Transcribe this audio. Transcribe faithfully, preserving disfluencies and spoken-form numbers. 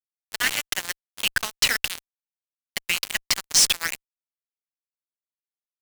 When I had done, he called Turkey and made him tell the story.